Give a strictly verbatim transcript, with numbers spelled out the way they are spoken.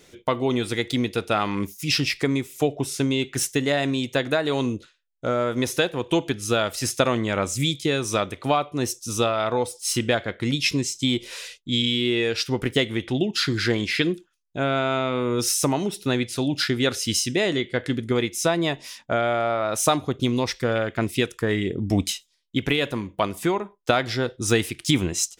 погоню за какими-то там фишечками, фокусами, костылями и так далее. Он э, вместо этого топит за всестороннее развитие, за адекватность, за рост себя как личности. И чтобы притягивать лучших женщин, э, самому становиться лучшей версией себя, или, как любит говорить Саня, э, сам хоть немножко конфеткой будь. И при этом панфер также за эффективность.